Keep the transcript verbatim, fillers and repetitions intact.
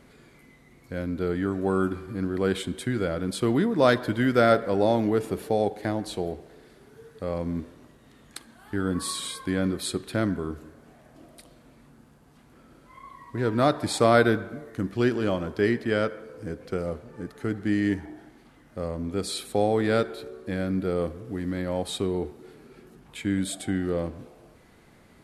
and uh, your word in relation to that. And so we would like to do that along with the Fall Council um, here in s- the end of September. We have not decided completely on a date yet. It uh, it could be um, this fall yet, and uh, we may also choose to uh,